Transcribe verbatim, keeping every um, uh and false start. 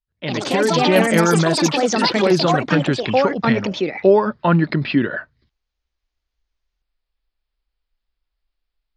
And the carry jam error message displays on the printer's control panel or on your computer.